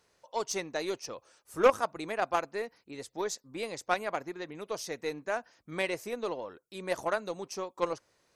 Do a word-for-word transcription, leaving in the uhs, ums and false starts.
ochenta y ocho. Floja primera parte y después bien España a partir del minuto setenta, mereciendo el gol y mejorando mucho con los